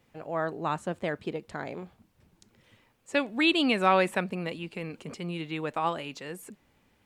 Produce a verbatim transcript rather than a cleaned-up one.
or loss of therapeutic time. So reading is always something that you can continue to do with all ages.